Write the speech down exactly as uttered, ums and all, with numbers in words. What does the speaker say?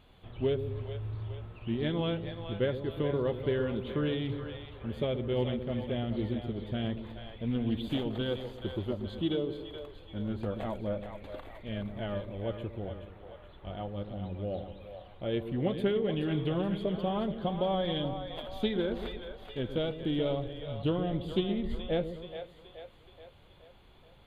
with the inlet, the basket filter up there in the tree on the side of the building, comes down, goes into the tank, and then we've sealed this to prevent mosquitoes, and there's our outlet and our electrical uh, outlet on the wall. Uh, if you want to, and you're in Durham sometime, come by and see this. It's at the uh, Durham Seeds, S